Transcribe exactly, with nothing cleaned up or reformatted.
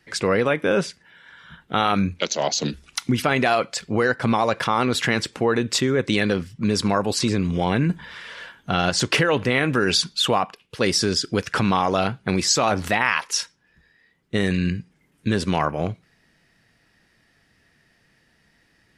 story like this. Um, That's awesome. We find out where Kamala Khan was transported to at the end of Miz Marvel season one. Uh, so Carol Danvers swapped places with Kamala, and we saw that in Miz Marvel.